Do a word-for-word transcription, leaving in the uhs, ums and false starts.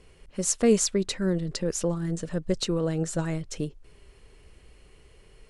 His face returned into its lines of habitual anxiety.